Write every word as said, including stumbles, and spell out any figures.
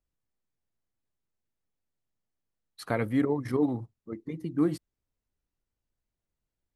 Os caras virou o jogo oitenta e dois.